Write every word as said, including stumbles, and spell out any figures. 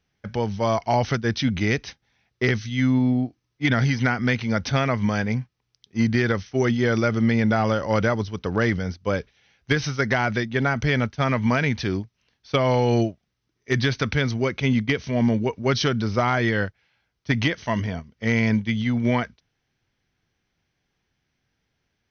type of uh, offer that you get. If you, you know, he's not making a ton of money. He did a four-year, eleven million dollars, or that was with the Ravens. But this is a guy that you're not paying a ton of money to. So it just depends what can you get for him and what, what's your desire to get from him. And do you want